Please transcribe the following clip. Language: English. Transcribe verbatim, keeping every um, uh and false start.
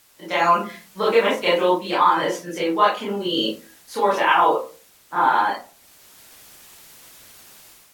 down, look at my schedule, be honest, and say, what can we source out uh,